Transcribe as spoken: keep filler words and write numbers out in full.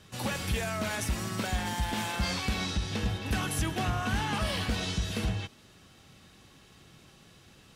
Quit your ass, man. Don't you want